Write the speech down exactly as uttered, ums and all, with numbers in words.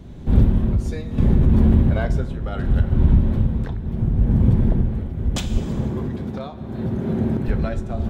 Sync and access your battery pack. Moving to the top, you have nice top